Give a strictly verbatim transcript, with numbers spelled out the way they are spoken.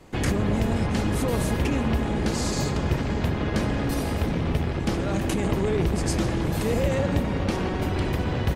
I can't wait. Yeah.